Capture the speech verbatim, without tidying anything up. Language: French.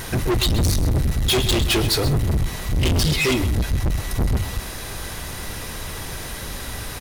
Botanist J J Johnson, Eddie Haywood.